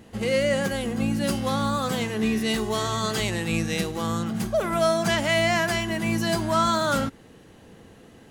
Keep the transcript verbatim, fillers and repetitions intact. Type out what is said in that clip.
It ain't an easy one, ain't an easy one, ain't an easy one. The road ahead ain't an easy one.